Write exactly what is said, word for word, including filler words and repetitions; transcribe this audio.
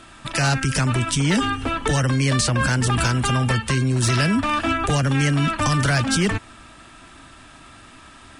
ការពីកម្ពុជាព័ត៌មានសំខាន់ៗក្នុងប្រទេសញូហ្សេឡង់ព័ត៌មានអន្តរជាតិ